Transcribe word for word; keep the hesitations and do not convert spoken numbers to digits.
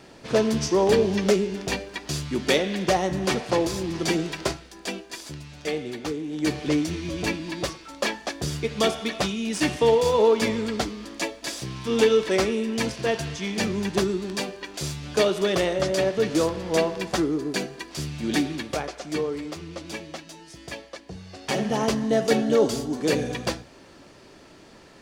Control me, you bend and you fold me any way you please. It must be easy for you, the little things that you do, 'cause whenever you're through, you leave at your ease. And I never know, girl,